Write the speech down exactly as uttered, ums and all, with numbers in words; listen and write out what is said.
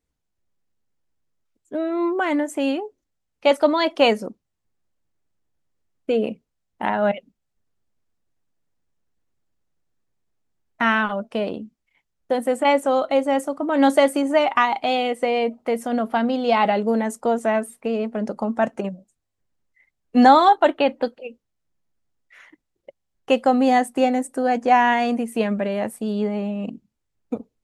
Mm, bueno, sí, que es como de queso. Sí. Ah, bueno. Ah, ok. Entonces eso, es eso como, no sé si se, ah, eh, se te sonó familiar algunas cosas que de pronto compartimos. No, porque tú, ¿qué, qué comidas tienes tú allá en diciembre así de...